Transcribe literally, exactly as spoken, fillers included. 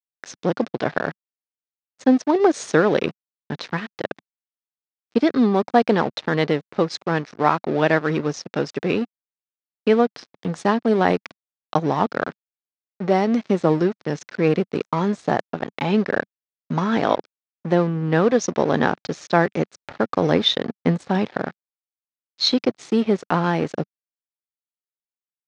explicable to her. Since when was Surly attractive? He didn't look like an alternative post-grunge rock whatever he was supposed to be. He looked exactly like a logger. Then his aloofness created the onset of an anger, mild, though noticeable enough to start its percolation inside her. She could see his eyes